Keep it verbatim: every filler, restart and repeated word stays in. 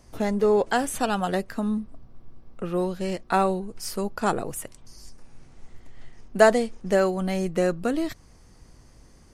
خویندو السلام علیکم، روغ او سوکاله اوسئ. دا د اونۍ د بلې